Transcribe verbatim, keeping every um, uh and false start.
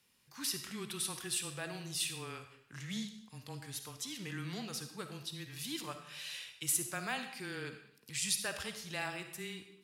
Du coup, c'est plus auto-centré sur le ballon ni sur euh, lui en tant que sportif, mais le monde d'un seul coup a continué de vivre. Et c'est pas mal que juste après qu'il a arrêté